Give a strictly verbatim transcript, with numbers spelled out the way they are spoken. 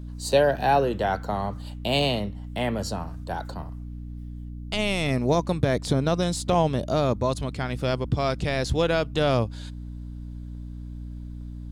sarah alley dot com, and amazon dot com. And welcome back to another installment of Baltimore County Forever Podcast. What up, though?